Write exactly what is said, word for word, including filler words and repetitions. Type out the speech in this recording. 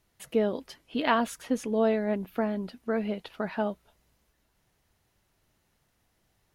With his guilt, he asks his lawyer and friend Rohit for help.